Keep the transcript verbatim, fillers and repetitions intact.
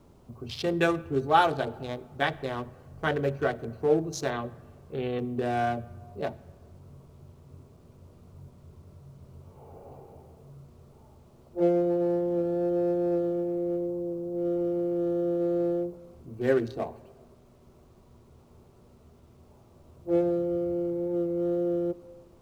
crescendo to as loud as I can, back down, trying to make sure I control the sound, and uh, yeah. Very soft.